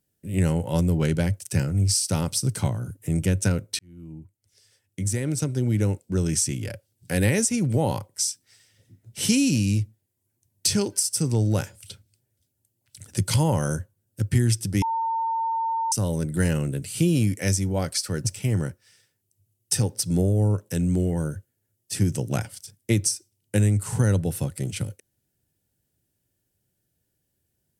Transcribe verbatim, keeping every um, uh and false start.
you know, on the way back to town, he stops the car and gets out to examine something we don't really see yet. And as he walks, he tilts to the left. The car appears to be solid ground. And he, as he walks towards camera, tilts more and more to the left. It's an incredible fucking shot.